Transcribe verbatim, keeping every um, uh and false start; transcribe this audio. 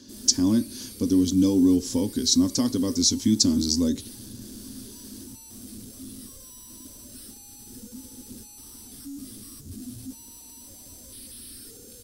talent, but there was no real focus. And I've talked about this a few times. It's like,